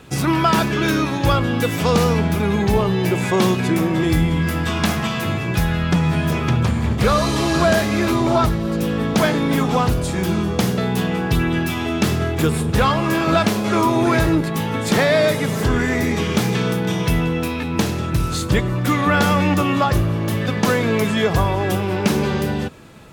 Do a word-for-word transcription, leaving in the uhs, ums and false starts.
My blue wonderful, blue wonderful to me. Go where you want, when you want to. Just don't let the wind tear you free. Stick around the light that brings you home.